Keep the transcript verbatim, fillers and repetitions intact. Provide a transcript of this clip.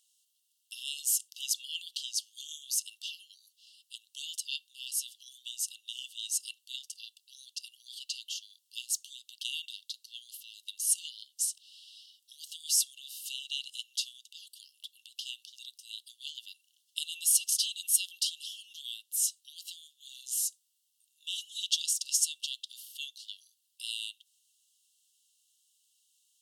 These, these monarchies rose in power and built up massive armies and navies and built up art and architecture as propaganda to glorify themselves. Arthur sort of faded into the background and became politically irrelevant. And in the sixteen and seventeen hundreds, Arthur was mainly just a subject of folklore, and